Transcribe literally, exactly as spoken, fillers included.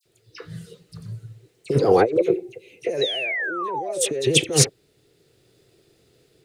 Então, aí, é é o negócio é a gente pensar